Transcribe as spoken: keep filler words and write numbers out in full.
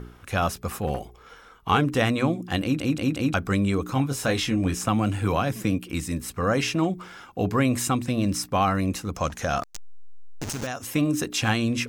Cast before. I'm Daniel, and each, each, each, I bring you a conversation with someone who I think is inspirational or brings something inspiring to the podcast. It's about things that change